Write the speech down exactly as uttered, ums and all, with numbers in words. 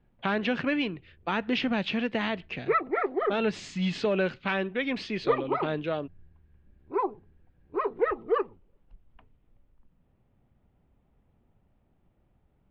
پنجاه ببین بعد بشه بچه رو درک کرد. من سی سال پنج بگیم سی سال حالا پنجاه هم